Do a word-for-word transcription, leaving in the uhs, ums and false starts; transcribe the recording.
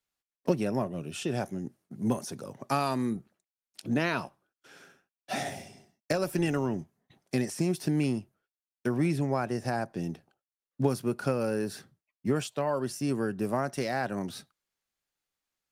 Oh yeah, long notice. Shit happened months ago. Um, now, elephant in the room, and it seems to me the reason why this happened was because your star receiver Devontae Adams